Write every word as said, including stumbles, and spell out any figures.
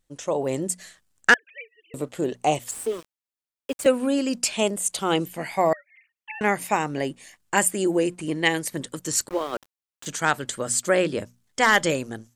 throw-ins, and Liverpool F C. It's a really tense time for her and her family as they await the announcement of the squad to travel to Australia. Dad Eamon.